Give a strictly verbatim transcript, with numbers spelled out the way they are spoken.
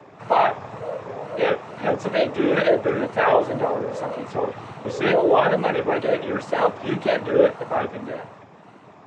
But to make do it at thirty thousand dollars or something. So you save a lot of money by getting it yourself. You can do it if I can do it.